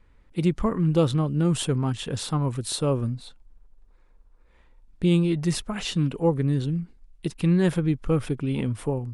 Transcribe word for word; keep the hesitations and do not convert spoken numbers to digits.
A department does not know so much as some of its servants. Being a dispassionate organism, it can never be perfectly informed.